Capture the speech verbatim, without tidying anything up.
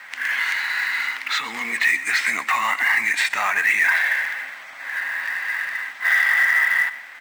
So let me take this thing apart and get started here.